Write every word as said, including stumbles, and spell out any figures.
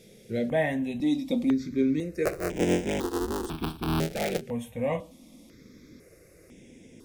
La band è dedita principalmente alla musica strumentale post-rock